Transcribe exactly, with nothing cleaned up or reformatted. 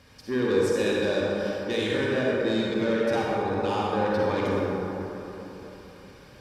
Fearless, and uh, yeah, you heard that at the, the very top of the nod there to Michael.